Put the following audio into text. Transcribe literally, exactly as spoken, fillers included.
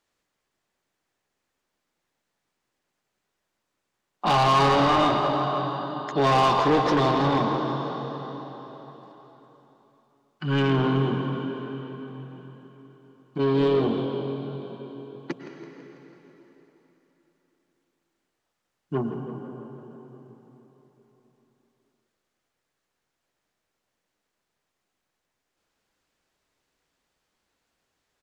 아, 와, 그렇구나. 음, 음, 음,